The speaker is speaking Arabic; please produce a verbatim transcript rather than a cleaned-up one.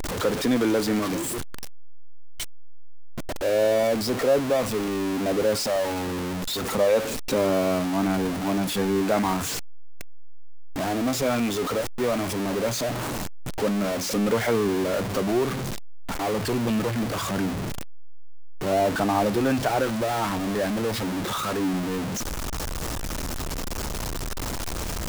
فكرتني بالذي مضى. آه ذكريات بقى في المدرسة وذكريات آه وانا وانا في الجامعة. يعني مثلا ذكرياتي وانا في المدرسة كنا بنروح الطابور على طول بنروح متأخرين، فكان على طول انت عارف بقى هم بيعملوا في المتأخرين